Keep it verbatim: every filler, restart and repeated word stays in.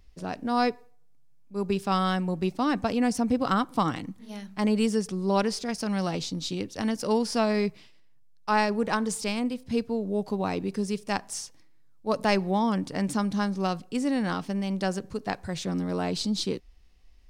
He's like, nope, we'll be fine, we'll be fine. But, you know, some people aren't fine. Yeah. And it is a lot of stress on relationships. And it's also, I would understand if people walk away, because if that's what they want, and sometimes love isn't enough, and then does it put that pressure on the relationship?